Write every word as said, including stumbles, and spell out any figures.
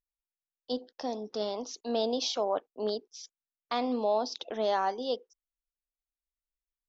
It contains many short myths and most rarely exists.